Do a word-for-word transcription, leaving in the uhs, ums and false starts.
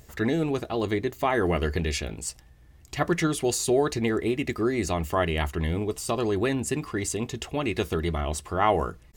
afternoon with elevated fire weather conditions. Temperatures will soar to near eighty degrees on Friday afternoon with southerly winds increasing to twenty to thirty miles per hour.